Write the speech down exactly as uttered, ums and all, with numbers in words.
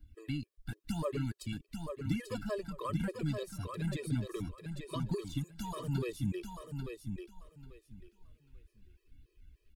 పెద్దవాడు వచ్చి దీర్ఘకాలిక కాంట్రాక్ట్ మీద సంతకం చేసినప్పుడు మాకు ఎంతో ఆనందం వేసింది.